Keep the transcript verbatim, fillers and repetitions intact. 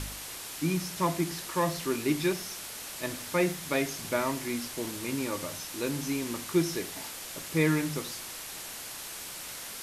These topics cross religious and faith-based boundaries for many of us. Lindsay McCusick, a parent of